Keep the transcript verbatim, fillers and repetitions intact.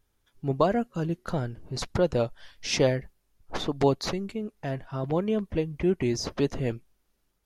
Mubarak Ali Khan, his brother, shared both singing and harmonium-playing duties with him.